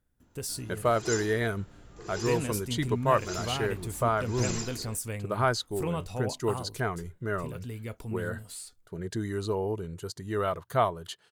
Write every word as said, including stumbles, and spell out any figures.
At five thirty a m, I drove from the cheap apartment I shared with five roommates to the high school in Prince George's County, Maryland, where, twenty-two years old and just a year out of college,